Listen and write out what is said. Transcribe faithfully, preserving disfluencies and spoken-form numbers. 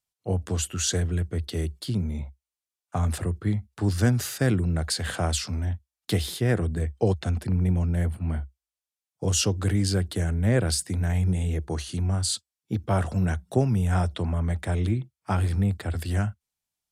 όπως τους έβλεπε και εκείνη, άνθρωποι που δεν θέλουν να ξεχάσουνε και χαίρονται όταν την μνημονεύουμε. Όσο γκρίζα και ανέραστη να είναι η εποχή μας, υπάρχουν ακόμη άτομα με καλή, αγνή καρδιά